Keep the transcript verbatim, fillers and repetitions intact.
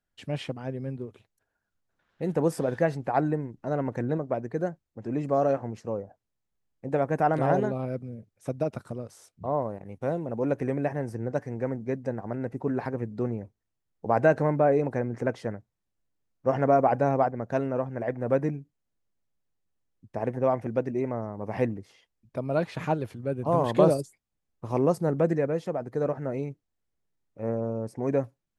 مش ماشيه معايا اليومين دول. انت بص بعد كده عشان تتعلم، انا لما اكلمك بعد كده ما تقوليش بقى رايح ومش رايح. انت بعد كده تعالى لا معانا. والله يا ابني صدقتك خلاص. اه يعني فاهم، انا بقول لك اليوم اللي احنا نزلنا ده كان جامد جدا، عملنا فيه كل حاجه في الدنيا. وبعدها كمان بقى ايه، ما كملتلكش انا. رحنا بقى بعدها بعد ما اكلنا رحنا لعبنا بدل. انت عارفني طبعا في البدل ايه، ما ما بحلش. انت مالكش حل في البدن، ده اه مشكله بس اصلا. خلصنا البدل يا باشا، بعد كده رحنا ايه، آه اسمه ايه ده،